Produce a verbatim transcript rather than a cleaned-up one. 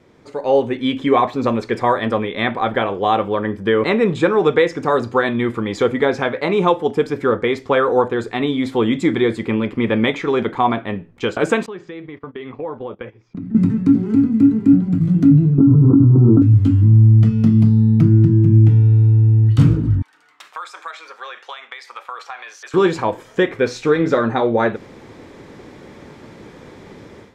For all of the E Q options on this guitar and on the amp, I've got a lot of learning to do. And in general, the bass guitar is brand new for me, so if you guys have any helpful tips if you're a bass player, or if there's any useful YouTube videos you can link me, then make sure to leave a comment and just essentially save me from being horrible at bass. First impressions of really playing bass for the first time is, is really just how thick the strings are and how wide the